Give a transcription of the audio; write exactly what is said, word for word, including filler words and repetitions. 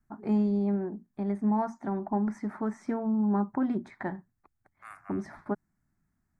E eles mostram como se fosse uma política, como se fosse